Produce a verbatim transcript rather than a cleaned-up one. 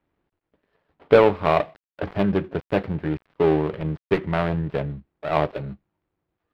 Billhart attended the secondary school in Sigmaringen, Baden.